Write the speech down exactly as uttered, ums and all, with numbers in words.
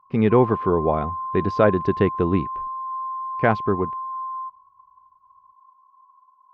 Thinking it over for a while, they decided to take the leap. Casper would